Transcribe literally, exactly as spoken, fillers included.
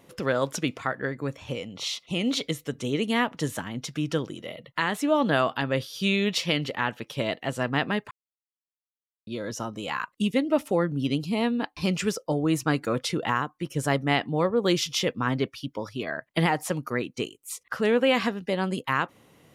thrilled to be partnering with Hinge. Hinge is the dating app designed to be deleted. As you all know, I'm a huge Hinge advocate as I met my partner years on the app. Even before meeting him, Hinge was always my go-to app because I met more relationship-minded people here and had some great dates. Clearly, I haven't been on the app